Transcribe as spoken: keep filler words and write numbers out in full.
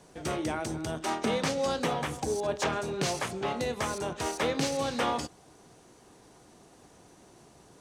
Him enough coach and enough minivan. Him enough